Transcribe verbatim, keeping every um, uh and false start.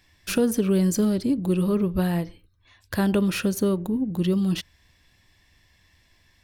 Omushozi Rwenzori guriho Rubaare kandi omushozi ogu guri omu